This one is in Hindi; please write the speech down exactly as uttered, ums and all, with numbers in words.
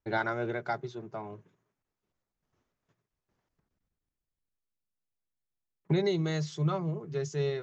गाना वगैरह काफी सुनता हूँ। नहीं नहीं, मैं सुना हूँ, जैसे